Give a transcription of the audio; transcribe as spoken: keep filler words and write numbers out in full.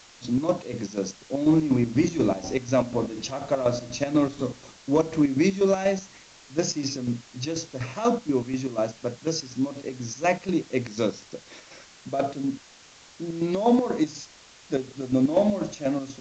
not exist. Only we visualize. Example, the chakras, the channels, so what we visualize, this is um, just to help you visualize, but this is not exactly exist. But um, normal is the, the, the normal channels